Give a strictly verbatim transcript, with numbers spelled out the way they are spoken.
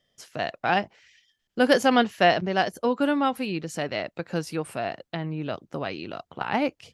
fit, right? Look at someone fit and be like, it's all good and well for you to say that because you're fit and you look the way you look. Like,